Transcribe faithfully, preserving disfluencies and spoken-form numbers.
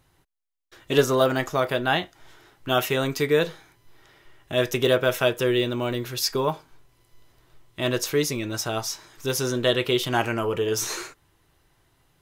It is eleven o'clock at night. I'm not feeling too good. I have to get up at five thirty in the morning for school. And it's freezing in this house. If this isn't dedication, I don't know what it is.